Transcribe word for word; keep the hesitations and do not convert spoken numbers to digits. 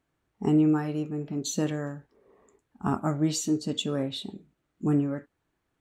And you might even consider uh, a recent situation when you were